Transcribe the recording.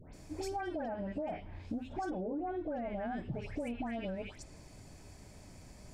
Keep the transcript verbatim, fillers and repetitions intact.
십 년도였는데 이천오 년도에는 백 세 이상의 노인